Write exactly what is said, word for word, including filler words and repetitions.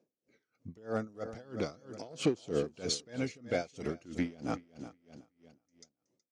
Baron Ripperda also served as Spanish ambassador to Vienna.